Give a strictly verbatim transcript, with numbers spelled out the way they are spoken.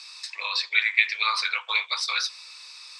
esplosi, quelli che tipo non sai troppo tempo passare